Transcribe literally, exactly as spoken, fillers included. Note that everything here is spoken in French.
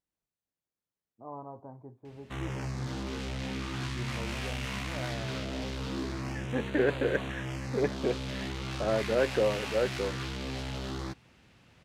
No, no, t'inquiète, je vais te... Ah, d'accord, d'accord.